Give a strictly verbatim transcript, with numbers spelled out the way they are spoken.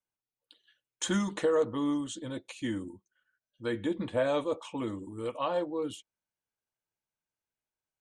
Two caribous in a queue. They didn't have a clue that I was